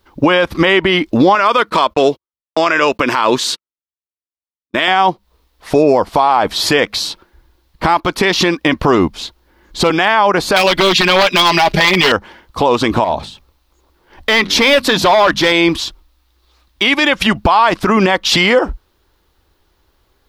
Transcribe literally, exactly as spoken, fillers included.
with maybe one other couple on an open house. Now, four, five, six. Competition improves. So now the seller goes, you know what? No, I'm not paying your closing costs. And chances are, James, even if you buy through next year,